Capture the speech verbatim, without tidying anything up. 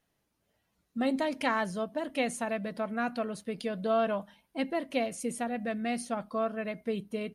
Ma in tal caso perché sarebbe tornato allo Specchio d'Oro e perché si sarebbe messo a correre pei tetti?